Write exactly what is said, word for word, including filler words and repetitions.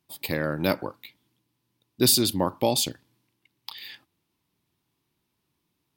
Care Network. This is Mark Balser.